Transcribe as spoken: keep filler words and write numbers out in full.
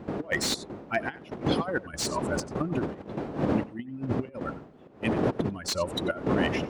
Twice, I actually hired myself as an underling on a Greenland whaler and devoted myself to adoration.